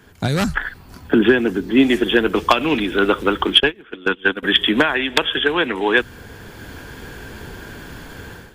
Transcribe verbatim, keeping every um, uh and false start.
أيوة في الجانب الديني، في الجانب القانوني زاد قبل كل شيء، في الجانب الاجتماعي برشا جوانب هو